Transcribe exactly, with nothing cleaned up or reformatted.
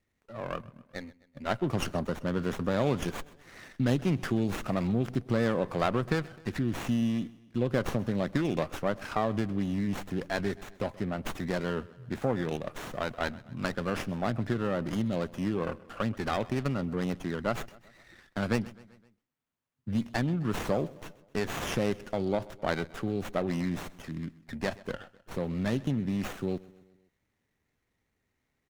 or in, in agriculture context, maybe there's a biologist. Making tools kind of multiplayer or collaborative. If you see, look at something like Google Docs, right? How did we use to edit documents together before Google Docs? I'd, I'd make a version on my computer, I'd email it to you, or print it out even and bring it to your desk. And I think the end result is shaped a lot by the tools that we use to, to get there. So making these tools